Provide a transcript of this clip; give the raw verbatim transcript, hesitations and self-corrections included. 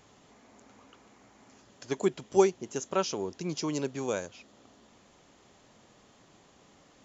Ты такой тупой, я тебя спрашиваю, ты ничего не набиваешь.